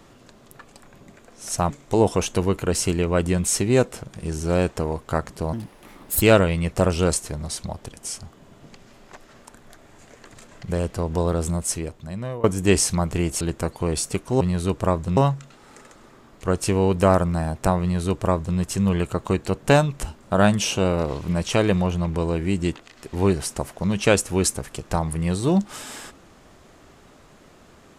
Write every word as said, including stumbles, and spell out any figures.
Сам плохо, что выкрасили в один цвет. Из-за этого как-то он серый и не торжественно смотрится. До этого был разноцветный. Ну и вот здесь, смотрите, такое стекло. Внизу, правда, противоударное. Там внизу, правда, натянули какой-то тент. Раньше в начале можно было видеть выставку. Ну, часть выставки там внизу.